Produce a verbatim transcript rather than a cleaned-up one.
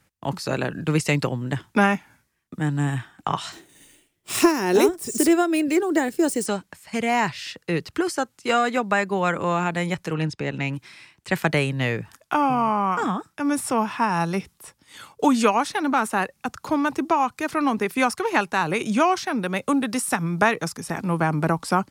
också. Eller, då visste jag inte om det. Nej. Men äh, ja... Härligt! Ja, så det var min, det är nog därför jag ser så fräsch ut. Plus att jag jobbade igår och hade en jätterolig inspelning. Träffa dig nu. Ja, ja. ja men så härligt. Och jag känner bara så här, att komma tillbaka från någonting. För jag ska vara helt ärlig, jag kände mig under december, jag ska säga november också.